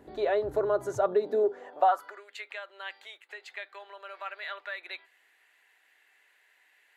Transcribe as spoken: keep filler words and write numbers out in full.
A informace z updateu vás budou čekat na geek tečka com lomeno varmy L P, kde